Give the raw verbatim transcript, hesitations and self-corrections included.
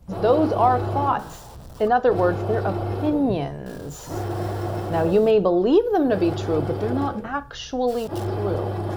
Those are thoughts. In other words, they're opinions. Now, you may believe them to be true, but they're not actually true.